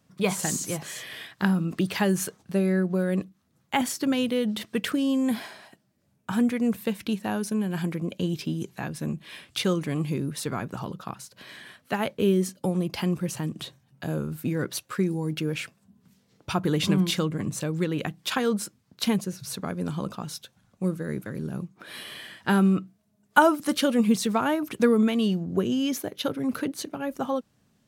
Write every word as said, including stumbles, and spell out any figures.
yes, sense. Yes, um, because there were an estimated between one hundred fifty thousand and one hundred eighty thousand children who survived the Holocaust. That is only ten percent of Europe's pre-war Jewish population mm. of children. So really a child's chances of surviving the Holocaust were very, very low. Um, of the children who survived, there were many ways that children could survive the Holocaust.